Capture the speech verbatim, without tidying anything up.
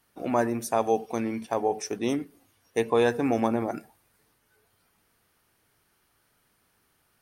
اومدیم ثواب کنیم کباب شدیم حکایت مامان منه.